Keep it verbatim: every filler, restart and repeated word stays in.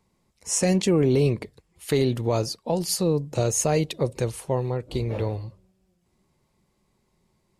CenturyLink Field was also the site of the former Kingdome.